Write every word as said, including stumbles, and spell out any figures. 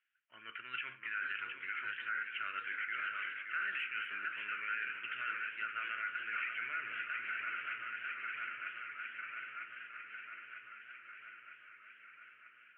Anlatımını çok güzelce, çok, çok güzel bir kağıda döküyor. Sen ne düşünüyorsun bu konuda, böyle bu tarz yazarlar hakkında bir fikrin var mı?